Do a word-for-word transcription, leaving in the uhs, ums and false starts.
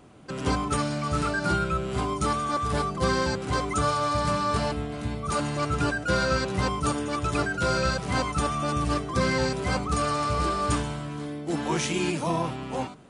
U božího